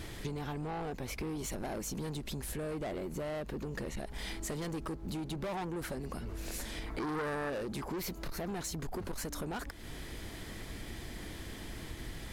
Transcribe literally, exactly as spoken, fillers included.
généralement parce que ça va aussi bien du Pink Floyd à Led Zepp, donc ça, ça vient des, du, du bord anglophone, quoi. Et euh, du coup c'est pour ça, merci beaucoup pour cette remarque.